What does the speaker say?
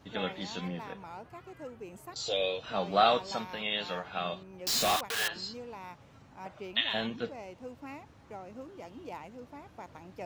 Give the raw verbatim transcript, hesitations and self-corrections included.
particular piece of music. So how loud something is or how soft it is. And the